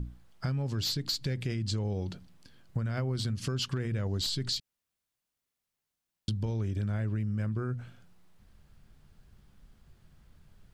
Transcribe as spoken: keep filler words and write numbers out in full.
I'm over six decades old. When I was in first grade, I was six years bullied, and I remember